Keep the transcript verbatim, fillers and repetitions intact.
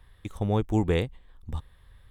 সময় পূৰ্বে